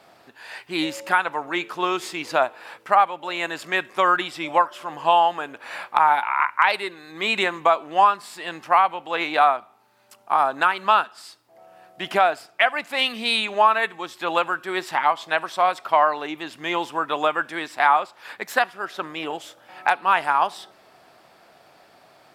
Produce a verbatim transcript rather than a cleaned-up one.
He's kind of a recluse. He's uh, probably in his mid-thirties. He works from home, and uh, I, I didn't meet him but once in probably uh, uh, nine months because everything he wanted was delivered to his house. Never saw his car leave. His meals were delivered to his house, except for some meals at my house.